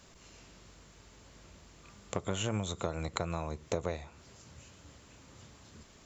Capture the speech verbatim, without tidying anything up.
покажи музыкальные каналы тв